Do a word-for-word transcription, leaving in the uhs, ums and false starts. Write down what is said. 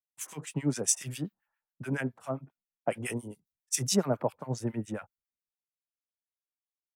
Fox News a sévi, Donald Trump a gagné. C'est dire l'importance des médias.